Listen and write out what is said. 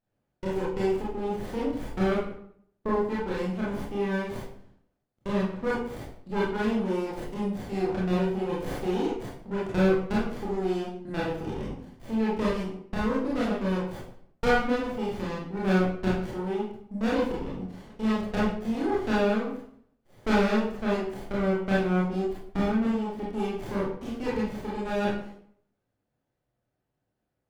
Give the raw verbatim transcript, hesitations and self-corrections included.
is it basically syncs up both your brain hemispheres and puts your brain waves into a meditative state without actually meditating. So you're getting all of the benefits of meditation without actually meditating. And I do have five types of binaural beats on my YouTube page, so if you're interested in that,